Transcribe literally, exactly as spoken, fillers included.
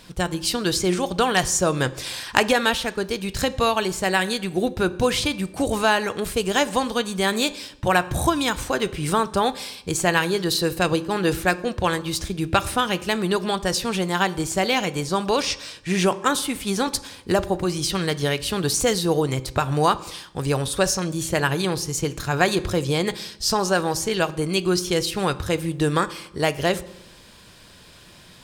Interdiction de séjour dans la Somme. À Gamache, à côté du Tréport, les salariés du groupe Pochet du Courval ont fait grève vendredi dernier pour la première fois depuis vingt ans. Les salariés de ce fabricant de flacons pour l'industrie du parfum réclament une augmentation générale des salaires et des embauches, jugeant insuffisante la proposition de la direction de seize euros net par mois. Environ soixante-dix salariés ont cessé le travail et préviennent, sans avancer lors des négociations prévues demain, la grève